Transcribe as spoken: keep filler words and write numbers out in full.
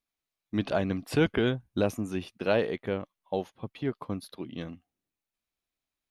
Mit einem Zirkel lassen sich Dreiecke auf Papier konstruieren.